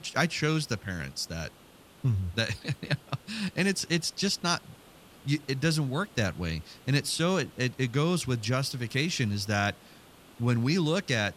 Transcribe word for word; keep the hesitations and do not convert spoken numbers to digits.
I chose the parents that mm-hmm. that, you know, and it's it's just not. It doesn't work that way, and it's so it, it it goes with justification. Is that when we look at